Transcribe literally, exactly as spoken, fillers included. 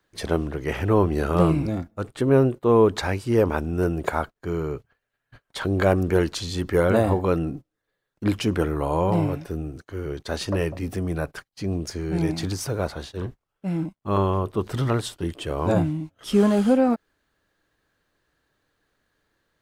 처럼 이렇게 해놓으면 네. 어쩌면 또 자기에 맞는 각 그 천간별, 지지별 네. 혹은 일주별로 네. 어떤 그 자신의 리듬이나 특징들의 네. 질서가 사실 네. 어, 또 드러날 수도 있죠. 네. 기운의 흐름